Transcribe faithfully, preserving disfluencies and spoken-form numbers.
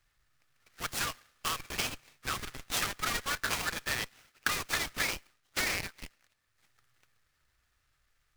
What's up? I'm Pete. I'm gonna be jumping in my car today. Go T P! Yeah!